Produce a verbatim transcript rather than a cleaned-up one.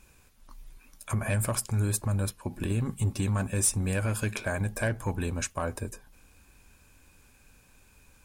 Am einfachsten löst man das Problem, indem man es in mehrere kleine Teilprobleme spaltet.